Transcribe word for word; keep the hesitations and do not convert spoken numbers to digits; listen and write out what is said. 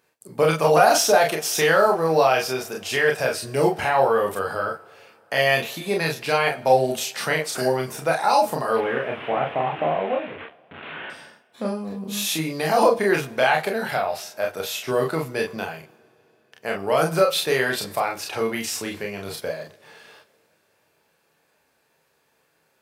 But at the last second, Sarah realizes that Jareth has no power over her, and he and his giant bulge transform into the owl from earlier and fly far, far away. Oh. She now appears back in her house at the stroke of midnight and runs upstairs and finds Toby sleeping in his bed.